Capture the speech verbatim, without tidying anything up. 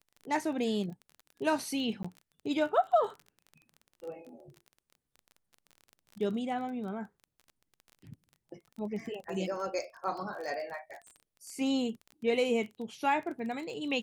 la sobrina, los hijos. Y yo, ¡oh! Yo miraba a mi mamá. Como que sí. Así como que vamos a hablar en la casa. Sí, yo le dije, tú sabes perfectamente, y me